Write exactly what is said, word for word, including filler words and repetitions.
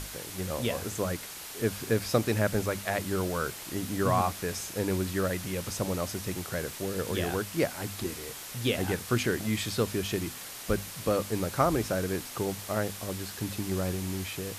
thing, you know? Yeah. It's like if, if something happens like at your work, your mm-hmm. office, and it was your idea, but someone else is taking credit for it or yeah. your work, yeah, I get it. Yeah. I get it, for sure. You should still feel shitty. But but in the comedy side of it, it's cool. All right, I'll just continue writing new shit.